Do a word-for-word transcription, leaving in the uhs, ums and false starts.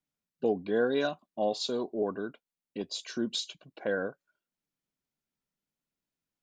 Bulgaria also ordered its troops to prepare